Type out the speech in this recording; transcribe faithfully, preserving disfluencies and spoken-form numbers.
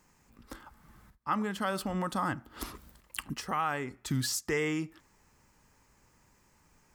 I'm going to try this one more time. Try to stay